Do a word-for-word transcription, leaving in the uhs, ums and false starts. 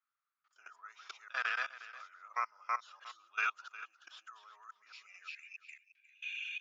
Destroy